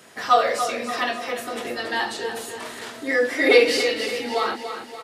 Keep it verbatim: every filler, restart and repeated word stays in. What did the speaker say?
colors, so you can kind of pick something that matches your creation if you want.